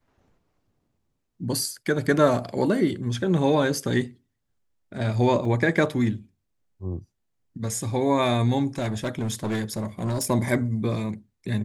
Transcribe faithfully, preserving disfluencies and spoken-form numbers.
بص كده كده والله المشكله ان هو يا اسطى ايه، آه هو هو كده كده طويل. مم. بس هو ممتع بشكل مش طبيعي بصراحه. انا اصلا بحب آه، يعني